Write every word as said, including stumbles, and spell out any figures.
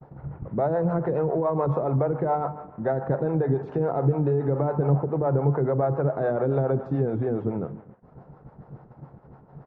bayan haka ‘yan uwa masu albarka ga kaɗan daga cikin abin da ya gabata na hutuba da muka gabatar a yaren larabci yanzu yanzu nan.